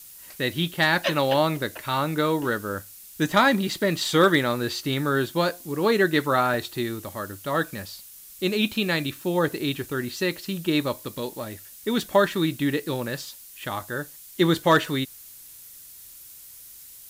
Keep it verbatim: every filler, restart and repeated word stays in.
that he captained along the Congo River. The time he spent serving on this steamer is what would later give rise to the Heart of Darkness. In eighteen ninety-four, at the age of thirty-six, he gave up the boat life. It was partially due to illness, shocker. It was partially